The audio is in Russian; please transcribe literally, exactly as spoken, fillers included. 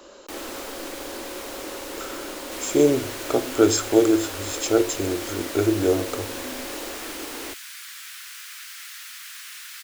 фильм как происходит зачатие ребенка